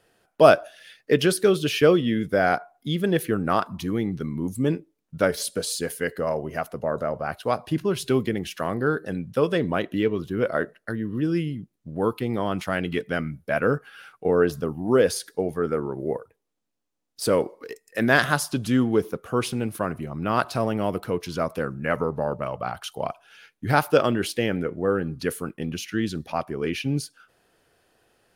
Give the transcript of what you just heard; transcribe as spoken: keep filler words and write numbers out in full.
But it just goes to show you that even if you're not doing the movement, the specific, oh, we have to barbell back squat, people are still getting stronger. And though they might be able to do it, are, are you really working on trying to get them better, or is the risk over the reward? So, and that has to do with the person in front of you. I'm not telling all the coaches out there, never barbell back squat. You have to understand that we're in different industries and populations.